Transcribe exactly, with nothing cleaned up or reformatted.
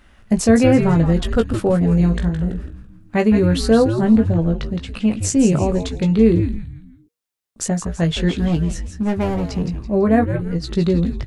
And Sergei Ivanovich put before him the alternative. Either you are so undeveloped that you can't see all that you can do, sacrifice your ease, your vanity, or whatever it is to do it.